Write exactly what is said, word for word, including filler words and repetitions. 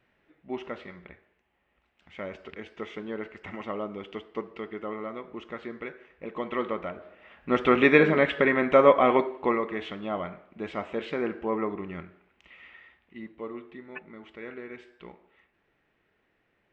busca siempre. O sea, esto, estos señores que estamos hablando, estos tontos que estamos hablando, busca siempre el control total. Nuestros líderes han experimentado algo con lo que soñaban, deshacerse del pueblo gruñón. Y por último, me gustaría leer esto.